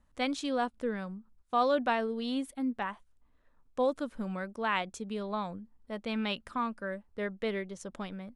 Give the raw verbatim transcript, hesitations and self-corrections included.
Then she left the room, followed by Louise and Beth, both of whom were glad to be alone, that they might conquer their bitter disappointment.